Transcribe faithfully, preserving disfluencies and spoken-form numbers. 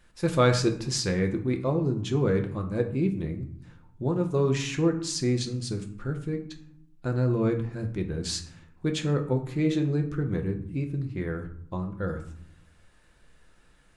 Suffice it to say that we all enjoyed on that evening one of those short seasons of perfect, unalloyed happiness which are occasionally permitted even here on earth.